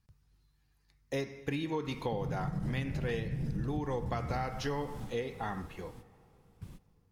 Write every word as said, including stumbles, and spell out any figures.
È privo di coda, mentre l'urobataggio è ampio.